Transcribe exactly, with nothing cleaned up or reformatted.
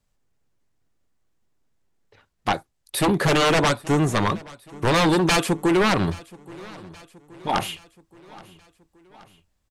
Bak, tüm kariyere baktığın zaman Ronaldo'nun daha çok golü var mı? Var.